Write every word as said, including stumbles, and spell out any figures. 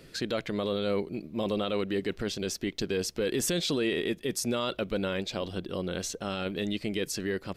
See, Doctor Maldonado, Maldonado would be a good person to speak to this, but essentially it, it's not a benign childhood illness, um, and you can get severe complications